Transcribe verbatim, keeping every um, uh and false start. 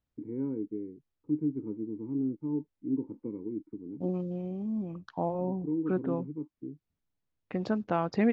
그래야 이게 컨텐츠 가지고서 하는 사업인 것 같더라고, 유튜브는. 음, 뭐 어, 그런 거 저런 거 그래도 해봤지. 괜찮다. 재밌,